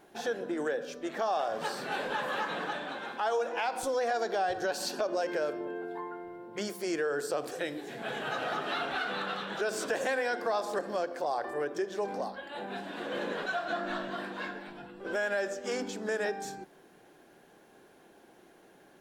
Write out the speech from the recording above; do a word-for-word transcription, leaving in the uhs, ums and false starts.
I shouldn't be rich because I would absolutely have a guy dressed up like a beefeater or something, just standing across from a clock, from a digital clock. Then as each minute